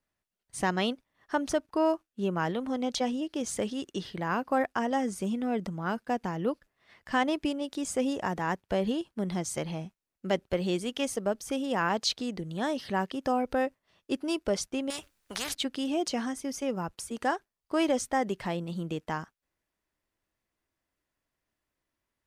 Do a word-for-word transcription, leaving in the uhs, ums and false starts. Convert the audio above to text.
سامعین، ہم سب کو یہ معلوم ہونا چاہیے کہ صحیح اخلاق اور اعلیٰ ذہن اور دماغ کا تعلق کھانے پینے کی صحیح عادات پر ہی منحصر ہے۔ بد پرہیزی کے سبب سے ہی آج کی دنیا اخلاقی طور پر اتنی پستی میں گر چکی ہے جہاں سے اسے واپسی کا کوئی رستہ دکھائی نہیں دیتا۔